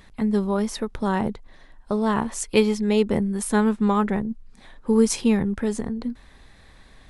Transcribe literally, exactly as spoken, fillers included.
And the voice replied, "Alas, it is Mabon, the son of Modron, who is here imprisoned."